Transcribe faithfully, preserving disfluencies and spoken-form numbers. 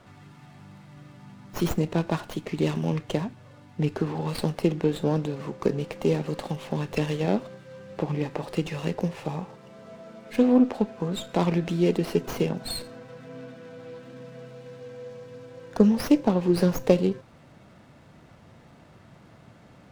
Si ce n'est pas particulièrement le cas, mais que vous ressentez le besoin de vous connecter à votre enfant intérieur pour lui apporter du réconfort, je vous le propose par le biais de cette séance. Commencez par vous installer.